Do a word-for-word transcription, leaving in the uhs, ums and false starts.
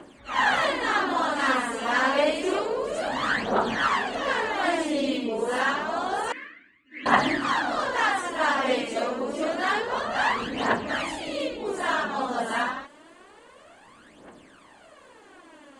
南无大慈大悲救苦救难广大灵感观世音菩萨摩诃萨。南无大慈大悲救苦救难广大灵感观世音菩萨摩诃萨。